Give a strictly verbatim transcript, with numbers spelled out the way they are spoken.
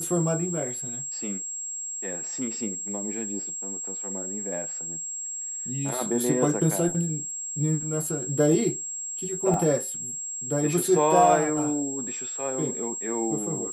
transformada inversa, né? Sim, é, sim, sim, o nome já diz, transformada inversa, né? Ah, Isso. Você pode beleza, pensar cara. n- n- nessa. Daí, o que que Tá. acontece? Daí Deixa eu você só tá. eu, deixa eu só eu, Bem, eu, por eu favor.